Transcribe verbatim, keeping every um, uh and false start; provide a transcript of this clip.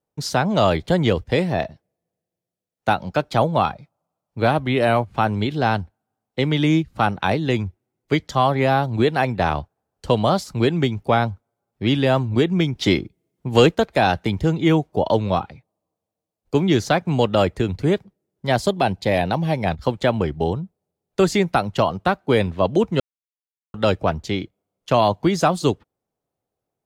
sáng ngời cho nhiều thế hệ. Tặng các cháu ngoại Gabriel Phan Mỹ Lan, Emily Phan Ái Linh, Victoria Nguyễn Anh Đào, Thomas Nguyễn Minh Quang, William Nguyễn Minh Trị, với tất cả tình thương yêu của ông ngoại. Cũng như sách Một đời thương thuyết, nhà xuất bản Trẻ năm hai không một bốn, tôi xin tặng trọn tác quyền và bút nhồi Một đời quản trị cho Quỹ Giáo dục